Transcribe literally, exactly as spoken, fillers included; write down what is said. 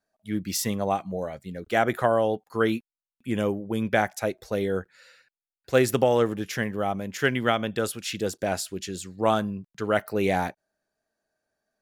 you would be seeing a lot more of. You know, Gabby Carl, great, you know, wing back type player, plays the ball over to Trinity Rodman. Trinity Rodman does what she does best, which is run directly at